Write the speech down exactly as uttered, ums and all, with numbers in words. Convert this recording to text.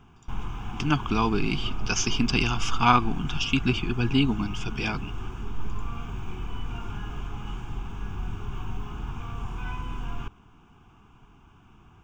Dennoch glaube ich, dass sich hinter Ihrer Frage unterschiedliche Überlegungen verbergen.